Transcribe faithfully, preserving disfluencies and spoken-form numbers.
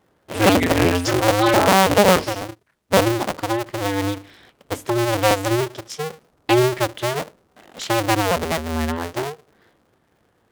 Gezdirmek için onlar var. Benim de o kadar kadar hani İstanbul'u gezdirmek için en kötü şeyden alabilirdim herhalde.